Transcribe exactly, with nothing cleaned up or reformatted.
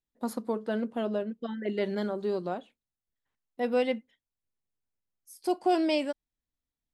Pasaportlarını, paralarını falan ellerinden alıyorlar. Ve böyle Stockholm meydanı